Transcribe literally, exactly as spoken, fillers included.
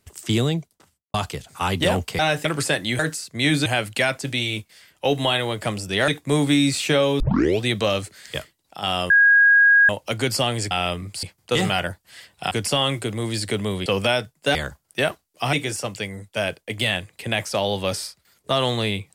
feeling, fuck it. I yeah, don't care. one hundred percent. You arts, music have got to be open-minded when it comes to the art, movies, shows, all the above. Yeah. Um, a good song is um doesn't yeah. matter. Uh, good song, good movie is a good movie. So that that yeah, I think is something that again connects all of us. Not only